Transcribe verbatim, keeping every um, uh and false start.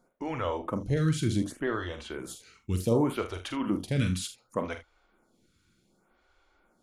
Uno compares his experiences with those of the two lieutenants from the